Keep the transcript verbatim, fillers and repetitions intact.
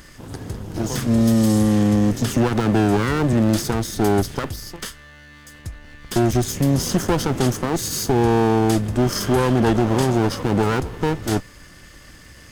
Je suis titulaire d'un B E un, d'une licence STAPS. Je suis six fois champion de France, deux fois médaille de bronze au championnat d'Europe.